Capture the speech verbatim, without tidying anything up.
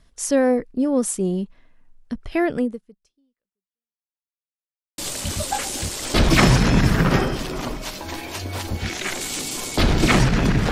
Sir, you will see. Apparently the fatigue...